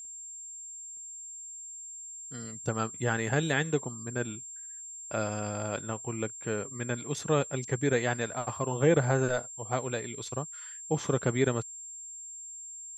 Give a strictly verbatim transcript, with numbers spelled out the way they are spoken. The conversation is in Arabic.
مم، تمام. يعني هل عندكم من ال آه نقول لك آه، من الأسرة الكبيرة، يعني الآخرون غير هذا وهؤلاء الأسرة، أسرة كبيرة